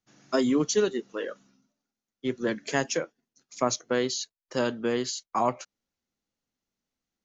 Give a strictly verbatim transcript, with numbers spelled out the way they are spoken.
A utility player, he played catcher, first base, third base, outfield, and right field.